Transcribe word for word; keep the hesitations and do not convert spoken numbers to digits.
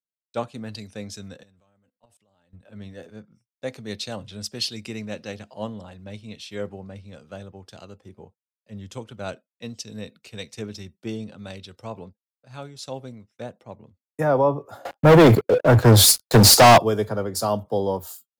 Documenting things in the environment offline, I mean, that that that could be a challenge, and especially getting that data online, making it shareable, making it available to other people. And you talked about internet connectivity being a major problem. How are you solving that problem? Yeah, well, maybe I can can start with a kind of example of